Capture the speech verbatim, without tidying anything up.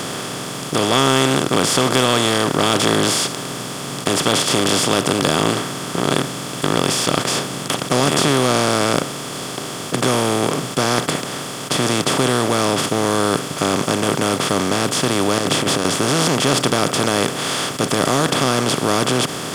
The line was so good all year. Rodgers and special teams just let them down. Really, it really sucks. I want to uh, go back to the Twitter well for um, a note nug from Mad City Wedge, who says, "This isn't just about tonight, but there are times Rodgers